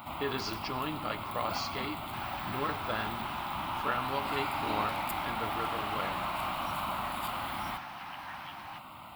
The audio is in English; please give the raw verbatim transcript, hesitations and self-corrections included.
It is adjoined by Crossgate, North End, Framwell Gate North, and the River Ware.